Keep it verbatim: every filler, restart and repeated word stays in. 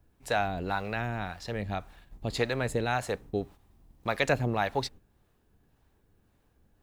จะล้างหน้าใช่ไหมครับพอเช็ดด้วยไมเซล่าเสร็จปุ๊บมันก็จะทำลายพวก